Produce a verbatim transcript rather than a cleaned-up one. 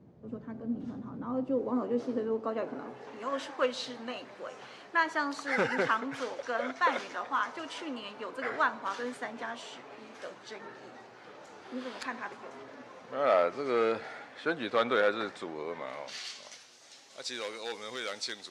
我说他跟你很好，然后就网友就记得说高嘉瑜可能以后是会是内鬼。那像是林长佐跟范云的话，就去年有这个万华跟三加十一的争议，你怎么看他的用人？啊，这个选举团队还是组合嘛，哦，啊，其实我我们非常清楚